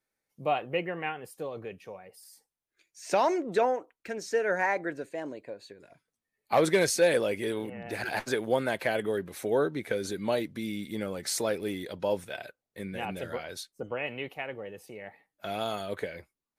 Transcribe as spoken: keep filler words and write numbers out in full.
But Big Bear Mountain is still a good choice. Some don't consider Hagrid's a family coaster, though. I was going to say, like, it, yeah. has it won that category before? Because it might be, you know, like slightly above that in, the, no, in their a, eyes. It's a brand new category this year. Ah, okay.